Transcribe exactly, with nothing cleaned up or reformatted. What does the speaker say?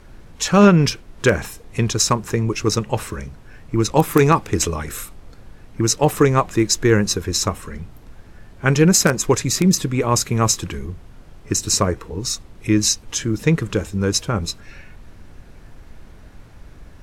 turned death into something which was an offering. He was offering up his life. He was offering up the experience of his suffering. And in a sense, what he seems to be asking us to do, his disciples, is to think of death in those terms.